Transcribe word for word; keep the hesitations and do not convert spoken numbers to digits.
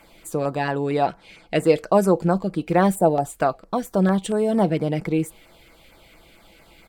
szolgálója, ezért azoknak, akik rászavaztak, azt tanácsolja, ne vegyenek részt